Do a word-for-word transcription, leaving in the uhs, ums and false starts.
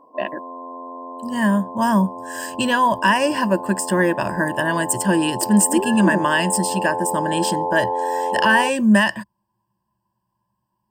better. Yeah, wow. You know, I have a quick story about her that I wanted to tell you. It's been sticking in my mind since she got this nomination, but I met